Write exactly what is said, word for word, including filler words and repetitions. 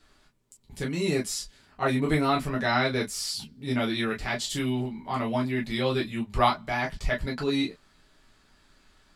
to me, it's, are you moving on from a guy that's, you know, that you're attached to on a one-year deal that you brought back technically